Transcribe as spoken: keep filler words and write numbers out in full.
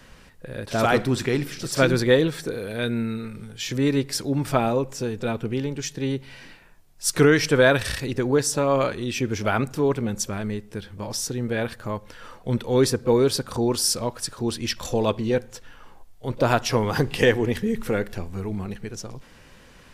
Äh, zweitausendelf ist das? zweitausendelf, ein schwieriges Umfeld in der Automobilindustrie. Das grösste Werk in den U S A ist überschwemmt worden. Wir hatten zwei Meter Wasser im Werk gehabt. Und unser Börsenkurs, Aktienkurs, ist kollabiert. Und da hat es schon einen Moment gegeben, wo ich mich gefragt habe, warum habe ich mir das an?